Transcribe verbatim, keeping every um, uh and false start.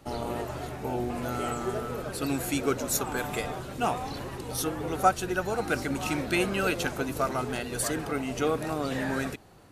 o una... sono un figo giusto perché. No, lo faccio di lavoro perché mi ci impegno e cerco di farlo al meglio, sempre, ogni giorno, ogni momento.